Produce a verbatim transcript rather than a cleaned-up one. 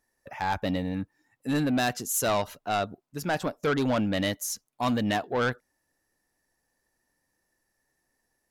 happened. And then, and then the match itself, uh, this match went thirty-one minutes on the network.